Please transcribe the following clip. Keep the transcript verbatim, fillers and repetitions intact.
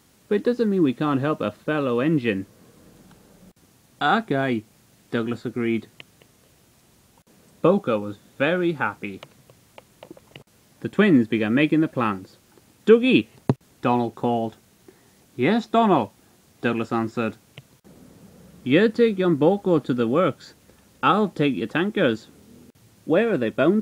but it doesn't mean we can't help a fellow engine. Okay, Douglas agreed. Boca was very happy. The twins began making the plans. Dougie, Donald called. Yes, Donald, Douglas answered. You take young Boca to the works. I'll take your tankers. Where are they bound